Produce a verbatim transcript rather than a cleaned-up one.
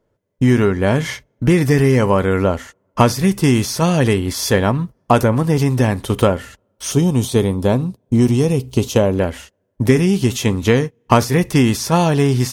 Yürürler, bir dereye varırlar. Hazreti İsa aleyhisselam adamın elinden tutar. Suyun üzerinden yürüyerek geçerler. Dereyi geçince Hazreti İsa aleyhisselam